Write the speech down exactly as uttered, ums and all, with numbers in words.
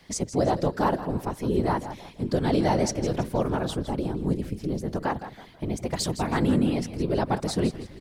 se pueda tocar con facilidad en tonalidades que de otra forma resultarían muy difíciles de tocar. En este caso Paganini escribe la parte solista